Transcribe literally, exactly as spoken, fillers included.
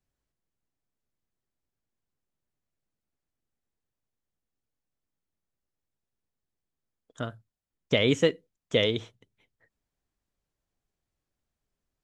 Hả? Chị sẽ chị